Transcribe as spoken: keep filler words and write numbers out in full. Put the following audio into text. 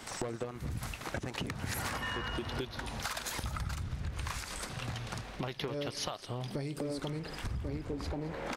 Well done. Thank you. Good, good, good. Might you uh, just sat, huh? Vehicle is coming. Vehicle is coming.